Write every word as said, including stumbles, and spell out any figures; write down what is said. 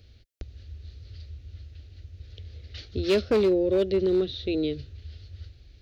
ехали уроды на машине